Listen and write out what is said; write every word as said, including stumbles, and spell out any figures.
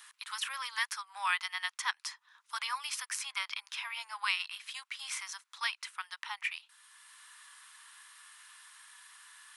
It was really little more than an attempt, for they only succeeded in carrying away a few pieces of plate from the pantry.